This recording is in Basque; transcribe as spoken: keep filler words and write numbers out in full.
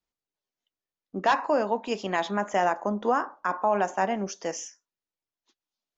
Gako egokiekin asmatzea da kontua, Apaolazaren ustez.